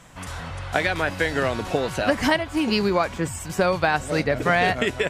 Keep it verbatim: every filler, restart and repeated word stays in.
I got my finger on the pulse. Out. The kind of T V we watch is so vastly different. Yeah.